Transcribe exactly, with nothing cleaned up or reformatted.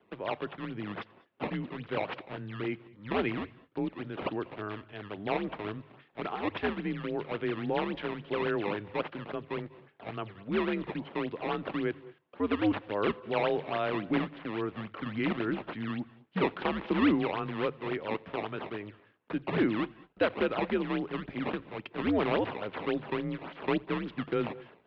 of opportunities to invest and make money, both in the short term and the long term. And I tend to be more of a long-term player where I invest in something and I'm willing to hold on to it for the most part while I wait for the creators to, you know, come through on what they are promising to do. That said, I get a little impatient like everyone else. I've sold things, sold things because